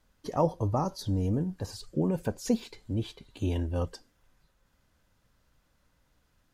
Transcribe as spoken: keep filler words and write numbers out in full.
auch wahrzunehmen, dass es ohne Verzicht nicht gehen wird.